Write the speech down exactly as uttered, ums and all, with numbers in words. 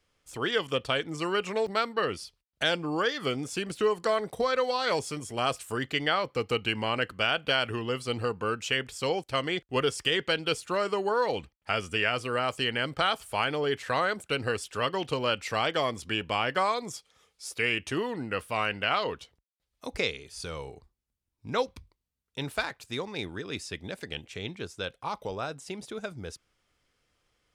three of the Titans' original members. And Raven seems to have gone quite a while since last freaking out that the demonic bad dad who lives in her bird-shaped soul tummy would escape and destroy the world. Has the Azarathian empath finally triumphed in her struggle to let Trigons be bygones? Stay tuned to find out. Okay, so... nope. In fact, the only really significant change is that Aqualad seems to have missed